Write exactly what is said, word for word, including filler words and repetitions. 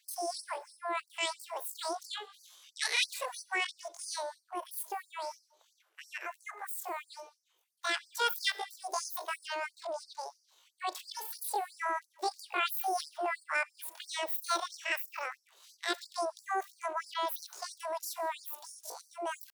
tea or short time to a stranger. I actually want to begin with a story, uh, a local story that just happened three days ago in our own community. Our twenty-six-year-old Victor Garcia of Norwalk was pronounced dead in the hospital after being pulled from the waters at Candlewood Shores Beach in the